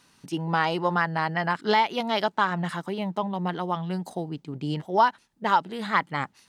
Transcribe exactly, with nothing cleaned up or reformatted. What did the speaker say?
จริงไหมประมาณนั้นนะนะและยังไงก็ตามนะคะก็ยังต้องระมัดระวังเรื่องโควิดอยู่ดีเพราะว่าดาวพฤหัสน่ะ